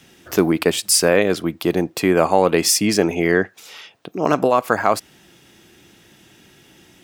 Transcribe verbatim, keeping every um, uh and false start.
the week, I should say, as we get into the holiday season here. Don't have a lot for house